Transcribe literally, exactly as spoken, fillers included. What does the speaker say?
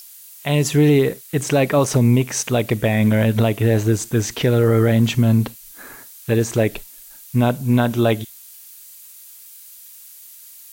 And it's really, it's like also mixed like a banger. It like it has this this killer arrangement that is like not not like